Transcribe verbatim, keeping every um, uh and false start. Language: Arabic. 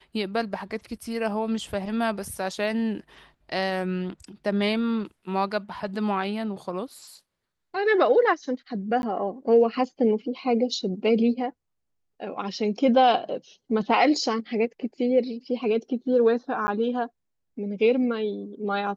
يقبل بحاجات كتيرة هو مش فاهمها، بس عشان أم... تمام معجب بحد معين وخلاص. انا بقول عشان حبها، اه هو حاسس انه في حاجة شداه ليها، وعشان كده ما سألش عن حاجات كتير، في حاجات كتير وافق عليها من غير ما ي... ما